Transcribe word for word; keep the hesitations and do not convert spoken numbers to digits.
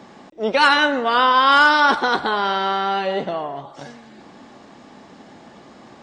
你干嘛？哎呦！